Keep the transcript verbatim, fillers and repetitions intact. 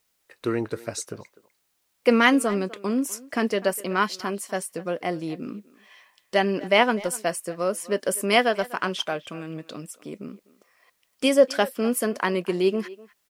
during the festival. Gemeinsam mit uns könnt ihr das Image Tanzfestival erleben. Denn während des Festivals wird es mehrere Veranstaltungen mit uns geben. Diese Treffen sind eine Gelegenheit,